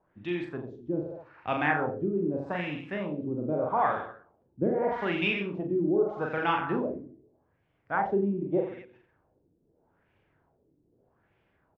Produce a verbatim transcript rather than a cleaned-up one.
deduce that it's just a matter of doing the same things with a better heart. They're actually needing to do works that they're not doing. They actually need to get